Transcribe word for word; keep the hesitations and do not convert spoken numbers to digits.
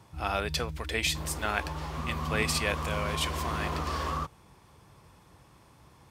Uh, the teleportation's not in place yet, though, as you'll find.